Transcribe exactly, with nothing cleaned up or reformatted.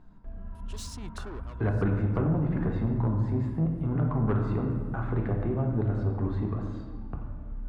La principal modificación consiste en una conversión a fricativas de las oclusivas.